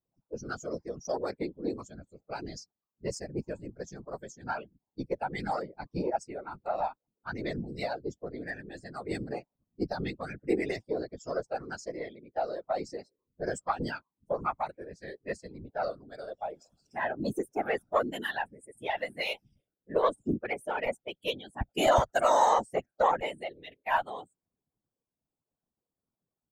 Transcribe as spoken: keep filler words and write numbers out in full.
Es una solución software que incluimos en nuestros planes de servicios de impresión profesional y que también hoy aquí ha sido lanzada a nivel mundial, disponible en el mes de noviembre y también con el privilegio de que solo está en una serie limitada de países, pero España forma parte de ese, de ese limitado número de países. Claro, me dices que responden a las necesidades de los impresores pequeños. ¿A qué otros sectores del mercado